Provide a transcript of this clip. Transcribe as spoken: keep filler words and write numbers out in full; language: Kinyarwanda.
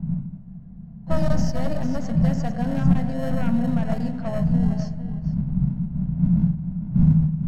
ko Yesu yari ameze byasaga nk'aho ari we wa mumarayika wavuye